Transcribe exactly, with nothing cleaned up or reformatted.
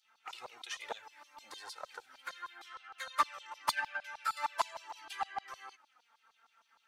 ich Unterschiede in dieser Sorte.